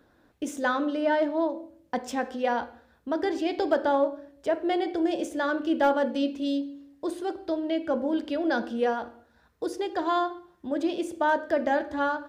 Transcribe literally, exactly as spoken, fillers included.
इस्लाम ले आए हो, अच्छा किया, मगर ये तो बताओ जब मैंने तुम्हें इस्लाम की दावत दी थी उस वक्त तुमने कबूल क्यों ना किया? उसने कहा, मुझे इस बात का डर था